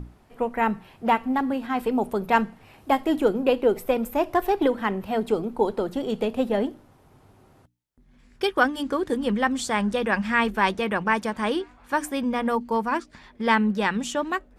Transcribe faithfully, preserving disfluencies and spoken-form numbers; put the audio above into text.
microgram đạt năm mươi hai phẩy một phần trăm, đạt tiêu chuẩn để được xem xét cấp phép lưu hành theo chuẩn của Tổ chức Y tế Thế giới. Kết quả nghiên cứu thử nghiệm lâm sàng giai đoạn hai và giai đoạn ba cho thấy vaccine Nanocovax làm giảm số mắc